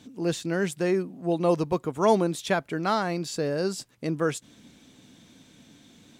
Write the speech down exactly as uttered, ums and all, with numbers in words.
listeners, they will know the book of Romans chapter nine says in verse